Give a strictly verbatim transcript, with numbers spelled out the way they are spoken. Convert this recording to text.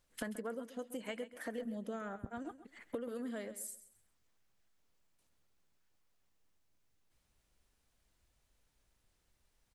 فانت برضه هتحطي حاجه تخلي الموضوع فاهمه كله بيقوم يهيص.